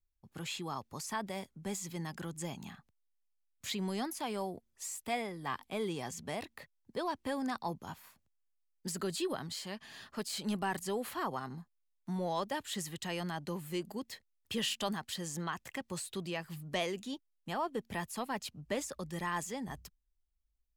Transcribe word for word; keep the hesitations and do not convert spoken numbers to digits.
Poprosiła o posadę bez wynagrodzenia. Przyjmująca ją Stella Eliasberg była pełna obaw. Zgodziłam się, choć nie bardzo ufałam. Młoda, przyzwyczajona do wygód, pieszczona przez matkę po studiach w Belgii, miałaby pracować bez odrazy nad